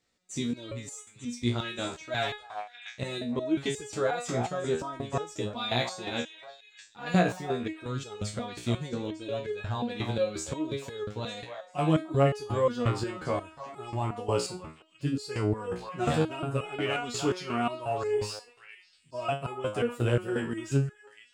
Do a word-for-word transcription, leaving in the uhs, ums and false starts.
even though he's he's behind on track. And Malukas is harassing him, trying to get by, and he does get by. Actually, I, I had a feeling that Grosjean was probably fuming a little bit under the helmet, even though it was totally fair play. I went right to Grosjean's in-car. I wanted to listen. Didn't say a word. Not yeah. that, not that, I mean, I was switching around all race, but I went there for that very reason.